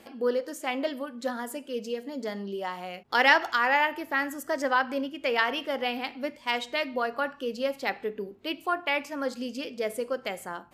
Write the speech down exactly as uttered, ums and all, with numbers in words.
बोले तो सैंडलवुड, जहां से केजीएफ ने जन्म लिया है। और अब आरआरआर के फैंस उसका जवाब देने की तैयारी कर रहे हैं with hashtag boycott KGF chapter two. Tit for tat समझ लीजिए, जैसे को तैसा।